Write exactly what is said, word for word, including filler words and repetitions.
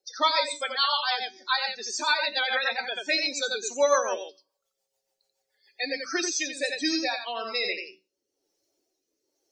Christ, but now I have, I have decided that I'd rather have the things of this world. And the Christians that do that are many.